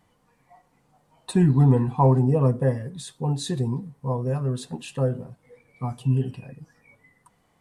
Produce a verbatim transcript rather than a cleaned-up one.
Two women holding yellow bags, one sitting while the other is hunched over, are communicating.